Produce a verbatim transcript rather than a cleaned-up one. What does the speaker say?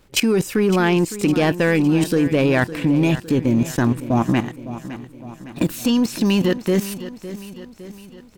two or three lines together, and usually they are connected in some format. It seems to me that this